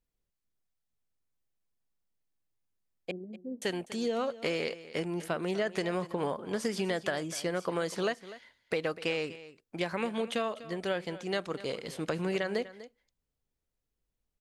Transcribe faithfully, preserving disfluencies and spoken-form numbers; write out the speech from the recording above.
En ese sentido, eh, en mi familia tenemos como, no sé si una tradición o cómo decirle, pero que viajamos mucho dentro de Argentina porque es un país muy grande